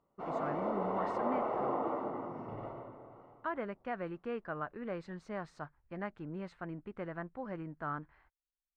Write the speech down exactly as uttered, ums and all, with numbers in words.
uutisoi muun muassa Metro. Adele käveli keikalla yleisön seassa ja näki miesfanin pitelevän puhelintaan.